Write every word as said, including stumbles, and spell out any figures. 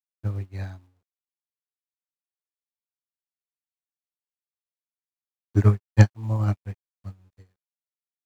Loyang, lo llamo a responder.